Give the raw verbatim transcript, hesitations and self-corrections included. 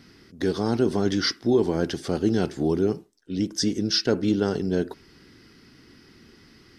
Gerade weil die Spurweite verringert wurde, liegt sie instabiler in der